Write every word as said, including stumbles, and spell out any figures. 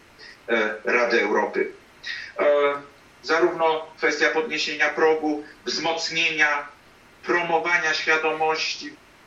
Rady Europy. Zarówno kwestia podniesienia progu, wzmocnienia, promowania świadomości